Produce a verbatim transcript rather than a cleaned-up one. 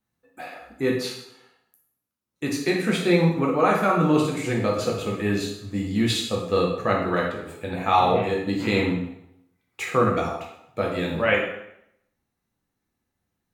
It's it's interesting. What, what I found the most interesting about this episode is the use of the Prime Directive and how mm-hmm. it became turnabout by the end. Right.